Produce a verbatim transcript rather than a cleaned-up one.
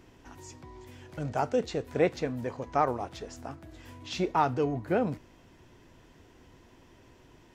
Îndată ce trecem de hotarul acesta și adăugăm